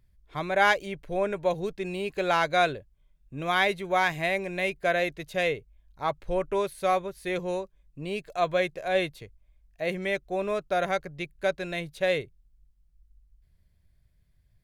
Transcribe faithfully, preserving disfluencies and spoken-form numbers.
हमरा ई फोन बहुत नीक लागल, न्वाइज वा हैङ्ग नहि करैत छै आ फोटो सभ सेहो नीक अबैत अछि, एहिमे कोनो तरहक दिक्कत नहि छै।